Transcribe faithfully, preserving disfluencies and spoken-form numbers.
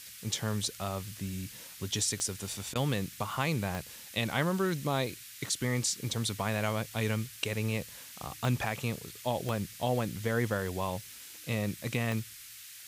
in terms of the logistics of the fulfillment behind that. And I remember my experience in terms of buying that item, getting it, uh, unpacking it, was all went all went very, very well. And again,